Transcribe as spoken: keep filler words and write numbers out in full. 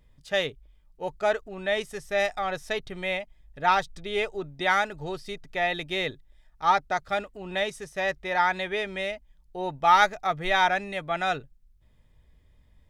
छै, ओकर उन्नैस सए अड़सठिमे राष्ट्रीय उद्यान घोषित कयल गेल आ तखन उन्नैस सए तेरानबेमे ओ बाघ अभयारण्य बनल।